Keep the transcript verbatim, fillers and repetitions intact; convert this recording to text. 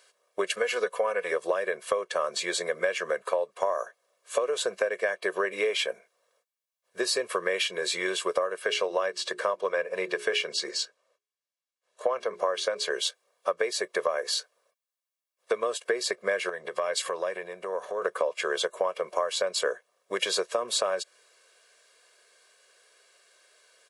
which measure the quantity of light in photons using a measurement called P A R, photosynthetic active radiation. This information is used with artificial lights to complement any deficiencies. Quantum P A R sensors, a basic device. The most basic measuring device for light in indoor horticulture is a quantum P A R sensor, which is a thumb-sized